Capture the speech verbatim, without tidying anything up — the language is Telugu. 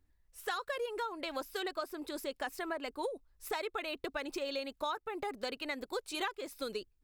సౌకర్యంగా ఉండే వస్తువుల కోసం చూసే కస్టమర్లకు సరిపడేట్టు పని చేయలేని కార్పెంటర్ దొరికినందుకు చిరాకేస్తుంది.